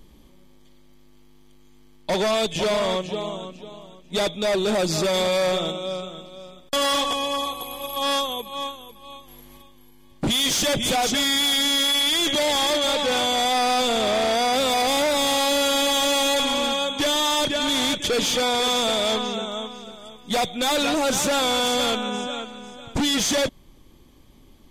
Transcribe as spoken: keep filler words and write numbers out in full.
آقا جان یا ابن الحسن پیش طبیب آمدم درد می کشم یا ابن الحسن پیش